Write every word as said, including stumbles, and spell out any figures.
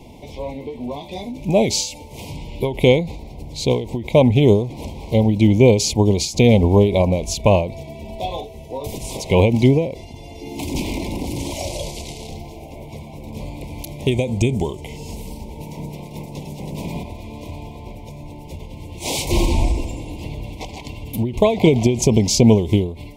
Throwing a big rock at him. Nice. Okay, so if we come here and we do this, we're going to stand right on that spot. That'll work. Let's go ahead and do that. Hey, that did work. We probably could have did something similar here.